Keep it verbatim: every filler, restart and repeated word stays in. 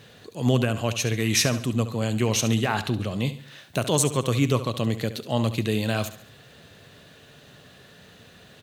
a modern hadseregei sem tudnak olyan gyorsan így átugrani. Tehát azokat a hidakat, amiket annak idején el